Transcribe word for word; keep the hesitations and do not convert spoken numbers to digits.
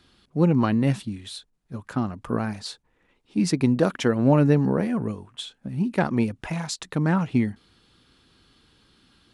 One of my nephews, Elkanah Price, he's a conductor on one of them railroads, and he got me a pass to come out here.